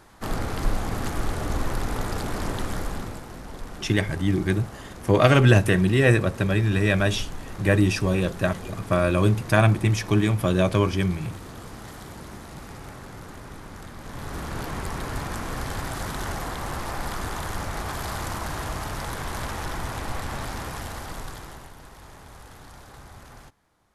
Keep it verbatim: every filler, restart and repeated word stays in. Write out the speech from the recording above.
تشيلي حديد وكده. فهو اغلب اللي هتعمليه هتبقى التمارين اللي هي ماشي، جري شويه بتاع. فلو انت فعلا بتمشي كل يوم فده يعتبر جيم يعني.